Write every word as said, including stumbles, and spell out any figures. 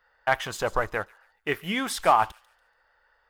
action step right there. If you, Scott,